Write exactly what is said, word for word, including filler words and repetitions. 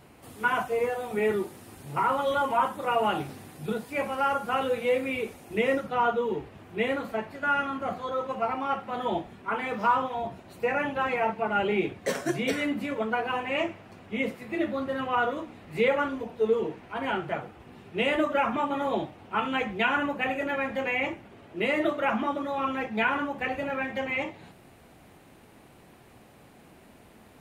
నా శరీరం వేరు. భావంలో మార్పు రావాలి. దృశ్య పదార్థాలు ఏవి నేను కాదు, నేను సచ్చిదానంద స్వరూప పరమాత్మను అనే భావం స్థిరంగా ఏర్పడాలి. జీవించి ఉండగానే ఈ స్థితిని పొందిన వారు జీవన్ముక్తులు అని అంటారు. నేను బ్రహ్మమును అన్న జ్ఞానము కలిగిన వెంటనే నేను బ్రహ్మమును అన్న జ్ఞానము కలిగిన వెంటనే